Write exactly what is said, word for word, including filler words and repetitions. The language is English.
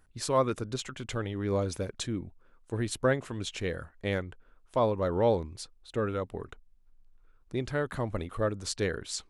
He saw that the district attorney realized that too, for he sprang from his chair and, followed by Rollins, started upward. The entire company crowded the stairs,